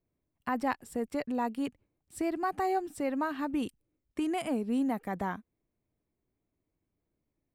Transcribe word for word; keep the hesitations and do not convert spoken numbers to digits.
ᱟᱡᱟᱜ ᱥᱮᱪᱮᱫ ᱞᱟᱹᱜᱤᱫ ᱥᱮᱨᱢᱟ ᱛᱟᱭᱚᱢ ᱥᱮᱨᱢᱟ ᱦᱟᱹᱵᱤᱡ ᱛᱤᱱᱟᱹᱜ ᱮ ᱨᱤᱱ ᱟᱠᱟᱫᱟ ᱾